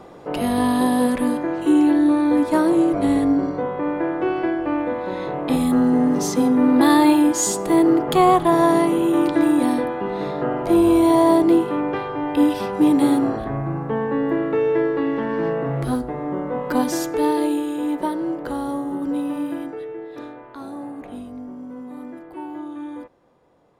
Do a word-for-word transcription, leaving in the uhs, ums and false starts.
Käärö hiljainen, ensimmäisten keräilijä, pieni ihminen, pakkaspäivän kauniin auringon kuul.